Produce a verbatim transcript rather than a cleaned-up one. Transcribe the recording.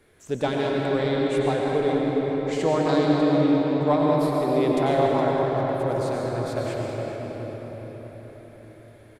It's the dynamic range by putting shore ninety grommets in the entire harbor before the Saturday session.